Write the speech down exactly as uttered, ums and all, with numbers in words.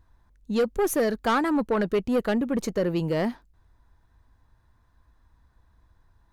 எப்போ சார் காணாம போன பெட்டிய கண்டுபிடிச்சு தருவீங்க?